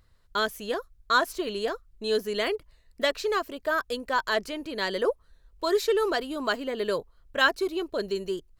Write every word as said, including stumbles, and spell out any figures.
Asia, Australia, New Zealand, దక్షిణాఫ్రికా ఇంకా అర్జెంటీనాలలో పురుషులు మరియు మహిళలలో ప్రాచుర్యం పొందింది.